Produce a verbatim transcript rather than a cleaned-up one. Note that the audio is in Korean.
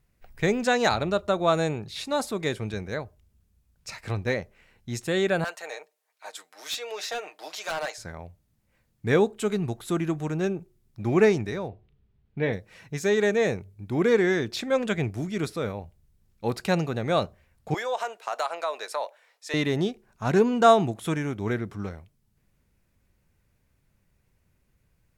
굉장히 아름답다고 하는 신화 속의 존재인데요. 자, 그런데 이 세이란한테는 아주 무시무시한 무기가 하나 있어요. 매혹적인 목소리로 부르는 노래인데요. 네, 이 세이렌은 노래를 치명적인 무기로 써요. 어떻게 하는 거냐면 고요한 바다 한가운데서 세이렌이 아름다운 목소리로 노래를 불러요.